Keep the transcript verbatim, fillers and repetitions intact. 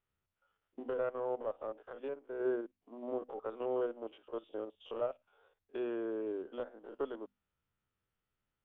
Un verano bastante caliente, muy pocas nubes, mucha exposición solar. Eh, la gente pues le gusta